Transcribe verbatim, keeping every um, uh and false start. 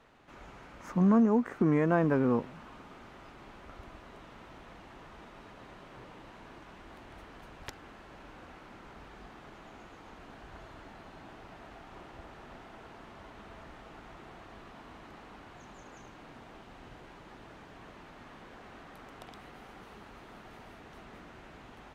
そんなに大きく見えないんだけど。